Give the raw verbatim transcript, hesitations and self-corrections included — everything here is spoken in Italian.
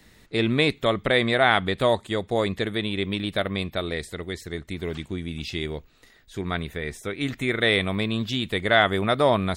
Elmetto al premier Abe, Tokyo può intervenire militarmente all'estero, questo era il titolo di cui vi dicevo sul manifesto. Il Tirreno, meningite grave una donna,